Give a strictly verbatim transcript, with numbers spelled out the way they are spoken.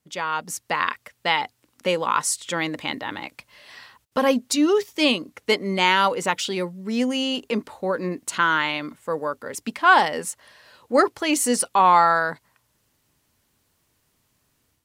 jobs back that they lost during the pandemic. But I do think that now is actually a really important time for workers because workplaces are